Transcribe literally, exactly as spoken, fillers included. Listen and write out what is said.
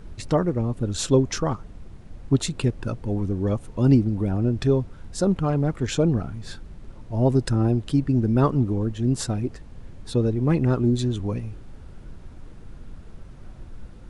He started off at a slow trot, which he kept up over the rough, uneven ground until sometime after sunrise, all the time keeping the mountain gorge in sight so that he might not lose his way.